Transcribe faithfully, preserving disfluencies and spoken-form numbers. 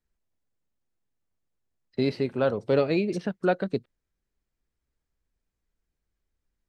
Sí, sí, claro. Pero hay esas placas que